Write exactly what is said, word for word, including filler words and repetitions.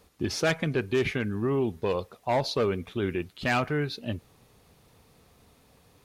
The second edition rule book also included counters and